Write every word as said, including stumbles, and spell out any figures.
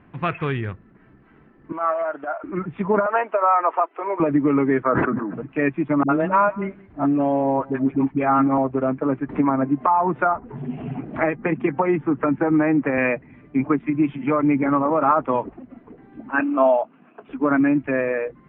L'ho fatto io. Ma guarda, sicuramente non hanno fatto nulla di quello che hai fatto tu, perché si sono allenati, hanno avuto un piano durante la settimana di pausa, eh, perché poi sostanzialmente in questi dieci giorni che hanno lavorato hanno sicuramente